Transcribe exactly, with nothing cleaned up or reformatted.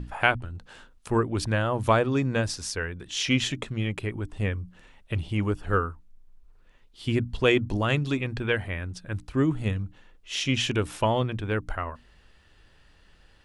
happened, for it was now vitally necessary that she should communicate with him and he with her. He had played blindly into their hands, and through him she should have fallen into their power.